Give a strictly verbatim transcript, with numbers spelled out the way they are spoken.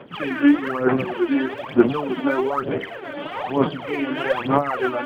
The news network. Once again, man, live in